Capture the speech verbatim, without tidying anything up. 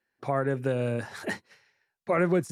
part of the part of what's